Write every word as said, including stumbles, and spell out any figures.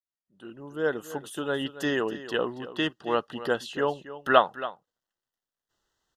De nouvelles fonctionnalités ont été ajoutées pour l'application Plan.